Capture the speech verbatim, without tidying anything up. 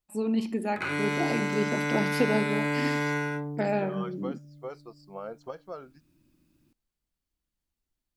so nicht gesagt wird eigentlich auf Deutsch oder so. Ja, ich weiß, Ähm, ich weiß, was du meinst. Manchmal